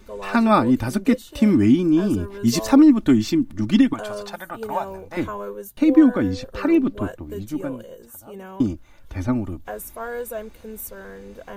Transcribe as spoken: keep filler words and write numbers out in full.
항아 이 다섯 개 팀 외인이 이십삼 일부터 이십육 일에 걸쳐서 차례로 들어왔는데 케이비오가 이십팔 일부터 또 이 주간 대상으로